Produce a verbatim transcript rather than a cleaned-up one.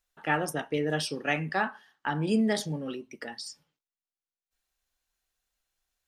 arcades de pedra sorrenca amb llindes monolítiques.